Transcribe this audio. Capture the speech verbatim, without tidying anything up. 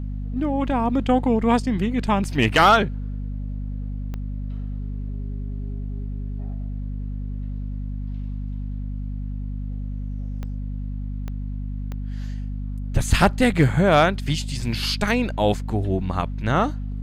No, der arme Doggo, du hast ihm wehgetan, ist mir egal. Das hat der gehört, wie ich diesen Stein aufgehoben habe, ne?